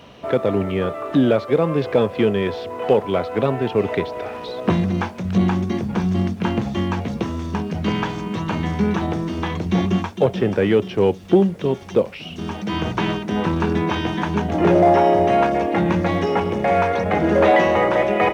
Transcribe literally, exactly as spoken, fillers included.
Cataluña, las grandes canciones por las grandes orquestas. ochenta y ocho punto dos.